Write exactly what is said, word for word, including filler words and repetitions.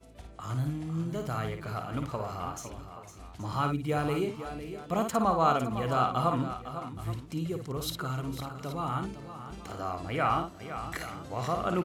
आनन्ददायकः अनुभवः आसीत्। महाविद्यालये प्रथमवारं यदा अहं वित्तीयपुरस्कारं प्राप्तवान् तदा मया गर्वः अनुभूतः।